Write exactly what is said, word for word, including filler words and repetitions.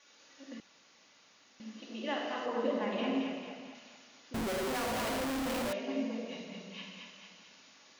Chị nghĩ là qua câu chuyện này em, chị nhớ theo em em